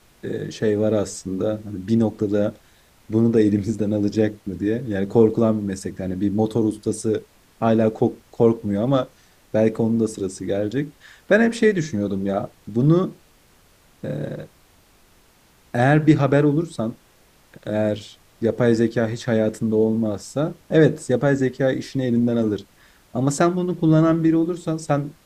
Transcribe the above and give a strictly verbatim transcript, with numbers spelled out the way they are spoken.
e, şey var aslında. Hani bir noktada bunu da elimizden alacak mı diye. Yani korkulan bir meslek. Yani bir motor ustası hala ko- korkmuyor ama belki onun da sırası gelecek. Ben hep şey düşünüyordum ya. Bunu e, eğer bir haber olursan, eğer yapay zeka hiç hayatında olmazsa, evet yapay zeka işini elinden alır. Ama sen bunu kullanan biri olursan sen